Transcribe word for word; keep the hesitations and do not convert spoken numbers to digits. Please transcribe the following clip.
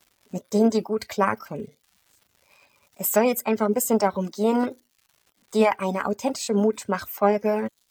mit denen die gut klarkommen. Es soll jetzt einfach ein bisschen darum gehen, dir eine authentische Mutmach-Folge